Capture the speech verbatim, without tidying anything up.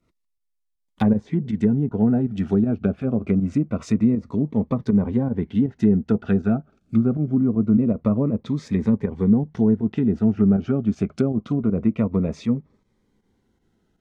À la suite du dernier grand live du voyage d'affaires organisé par C D S Group en partenariat avec l'I F T M Top Resa, nous avons voulu redonner la parole à tous les intervenants pour évoquer les enjeux majeurs du secteur autour de la décarbonation.